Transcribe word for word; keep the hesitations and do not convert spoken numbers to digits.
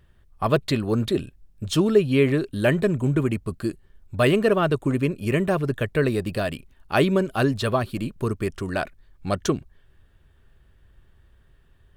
அவற்றில் ஒன்றில், ஜூலை ஏழு லண்டன் குண்டுவெடிப்புக்கு பயங்கரவாதக் குழுவின் இரண்டாவது கட்டளை அதிகாரி அய்மன் அல் ஜவாஹிரி பொறுப்பேற்றுள்ளார் மற்றும்